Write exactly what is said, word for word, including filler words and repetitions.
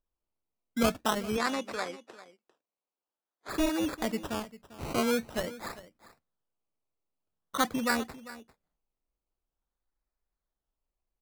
Nostalgiane Place. Series Editor, Solar Search. Copyright